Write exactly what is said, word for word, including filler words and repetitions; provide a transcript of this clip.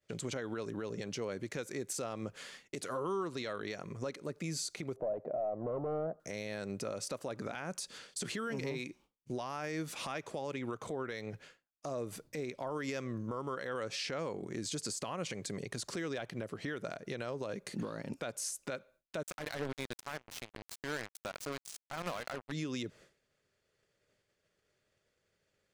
which I really, really enjoy because it's um it's early R E M. Like like these came with like uh, Murmur and uh, stuff like that. So hearing mm-hmm. a live, high quality recording of a R E M Murmur era show is just astonishing to me because clearly I could never hear that. You know, like right. that's that that's I, I don't need a time machine to experience that. So it's I don't know. I, I really.